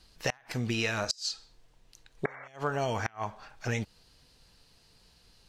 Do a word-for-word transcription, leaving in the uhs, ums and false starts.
That can be us. We never know how an